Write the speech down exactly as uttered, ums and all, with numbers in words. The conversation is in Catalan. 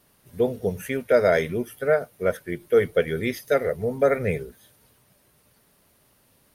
D'un conciutadà il·lustre, l'escriptor i periodista Ramon Barnils.